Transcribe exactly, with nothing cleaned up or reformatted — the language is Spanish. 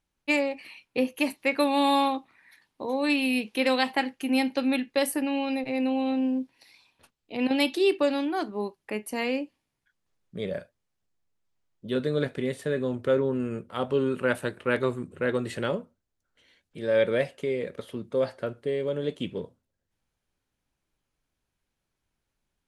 que es que esté como, uy, quiero gastar quinientos mil pesos en un, en un, en un equipo, en un notebook, ¿cachai? Mira, yo tengo la experiencia de comprar un Apple reafa- reaco- reacondicionado y la verdad es que resultó bastante bueno el equipo.